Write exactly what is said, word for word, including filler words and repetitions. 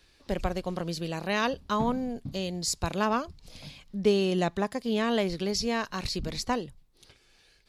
per part de Compromís Vila-real, on ens parlava de la placa que hi ha a l'església arxiprestal.